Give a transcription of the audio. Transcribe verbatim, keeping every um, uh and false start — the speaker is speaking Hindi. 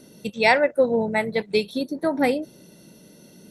कि थी यार मेरे को वो, मैंने जब देखी थी तो भाई